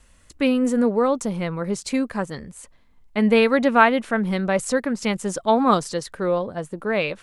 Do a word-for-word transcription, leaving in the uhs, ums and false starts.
beings in the world to him were his two cousins, and they were divided from him by circumstances almost as cruel as the grave.